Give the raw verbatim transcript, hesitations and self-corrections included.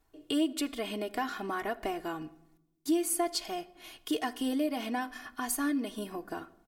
एकजुट रहने का हमारा पैगाम। ये सच है कि अकेले रहना आसान नहीं होगा,